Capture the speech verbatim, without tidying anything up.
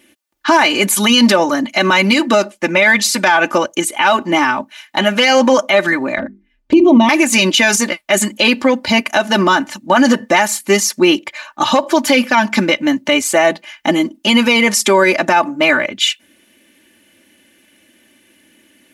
Hi, it's Lian Dolan, and my new book, The Marriage Sabbatical, is out now and available everywhere. People magazine chose it as an April pick of the month, one of the best this week. A hopeful take on commitment, they said, and an innovative story about marriage.